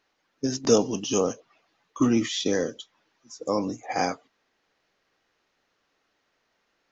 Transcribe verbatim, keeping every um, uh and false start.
This double joy, grief shared, is only half.